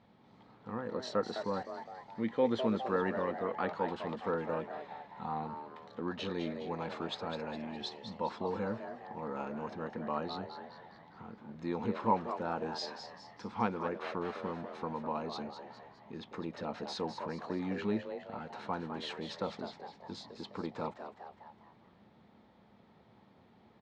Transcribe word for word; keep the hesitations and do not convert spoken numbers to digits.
Alright, let's start this fly. We call this one the prairie dog, or I call this one the prairie dog. Um, originally, when I first tied it, I used buffalo hair, or uh, North American bison. Uh, the only problem with that is to find the right fur from, from a bison is pretty tough. It's so crinkly usually. Uh, to find the really straight stuff is, is, is pretty tough.